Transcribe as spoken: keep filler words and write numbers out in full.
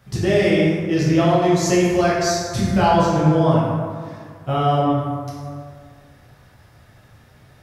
Today is the all-new Saflex two thousand one. Um,